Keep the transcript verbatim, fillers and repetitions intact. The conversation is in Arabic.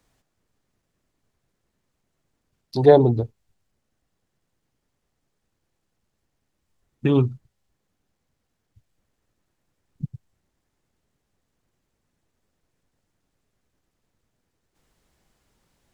جامد ده. مم.